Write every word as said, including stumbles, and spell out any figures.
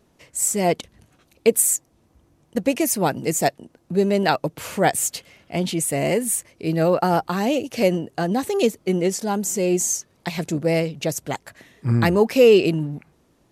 said it's the biggest one is that women are oppressed. And she says, you know, uh, I can, uh, nothing is in Islam says I have to wear just black. Mm. I'm okay in